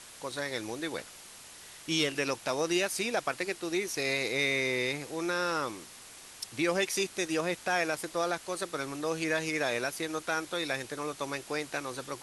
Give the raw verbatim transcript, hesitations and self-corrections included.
cosas en el mundo y bueno. Y el del octavo día, sí, la parte que tú dices, es eh, una... Dios existe, Dios está, Él hace todas las cosas, pero el mundo gira, gira, Él haciendo tanto y la gente no lo toma en cuenta, no se preocupa.